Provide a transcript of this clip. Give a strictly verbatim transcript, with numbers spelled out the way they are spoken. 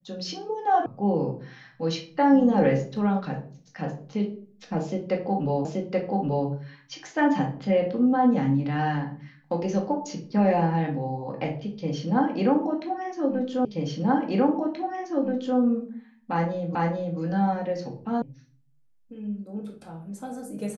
좀 식문화고 뭐 식당이나 레스토랑 갔 갔을 갔을 때 꼭 뭐 갔을 때 꼭 뭐 식사 자체뿐만이 아니라 거기서 꼭 지켜야 할 뭐 에티켓이나 이런 거 통해서도 좀 겟이나 이런 거 통해서도 좀 많이 많이 문화를 접하 음, 너무 좋다. 그럼 사서 이게